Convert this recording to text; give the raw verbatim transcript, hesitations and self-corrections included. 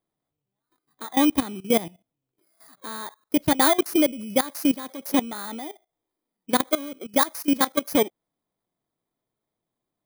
A on tam je. A keď sa naučíme byť vďační za to, čo máme, za to, vďační za to, čo